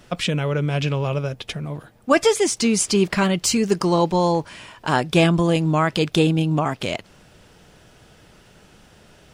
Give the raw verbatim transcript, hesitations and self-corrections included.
option, I would imagine a lot of that to turn over. What does this do, Steve, kind of to the global uh, gambling market, gaming market?